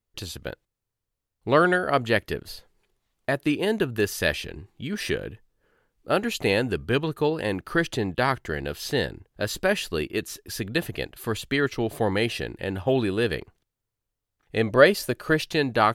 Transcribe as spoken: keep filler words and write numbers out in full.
participant. Learner objectives. At the end of this session, you should understand the biblical and Christian doctrine of sin, especially its significance for spiritual formation and holy living. Embrace the Christian doctrine